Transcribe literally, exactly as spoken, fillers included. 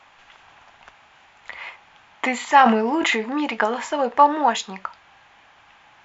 ты самый лучший в мире голосовой помощник